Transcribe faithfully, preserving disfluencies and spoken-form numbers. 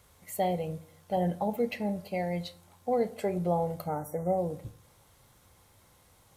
exciting than an overturned carriage or a tree blown across the road.